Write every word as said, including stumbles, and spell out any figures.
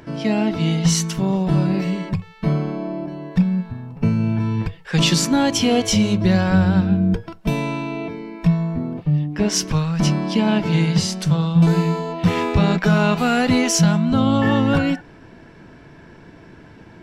Я весь твой. Хочу знать я тебя, Господь, я весь твой. Поговори со мной.